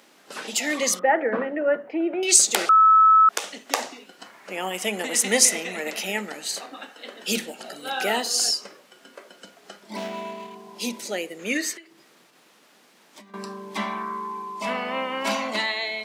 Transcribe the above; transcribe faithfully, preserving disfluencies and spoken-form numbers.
He turned his bedroom into a T V studio. The only thing that was missing were the cameras. He'd welcome the guests. He'd play the music.